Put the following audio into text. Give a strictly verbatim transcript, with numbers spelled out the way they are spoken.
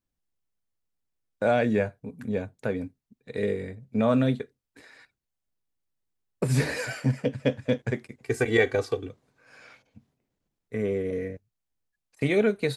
Ah, ya, ya, está bien. Eh, no, no, yo. Que, que seguía acá solo. Eh, sí, yo creo que